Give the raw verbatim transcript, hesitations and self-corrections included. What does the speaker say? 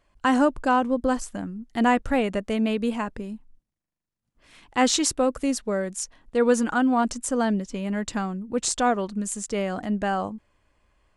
I hope God will bless them, and I pray that they may be happy." As she spoke these words, there was an unwonted solemnity in her tone which startled Missus Dale and Belle.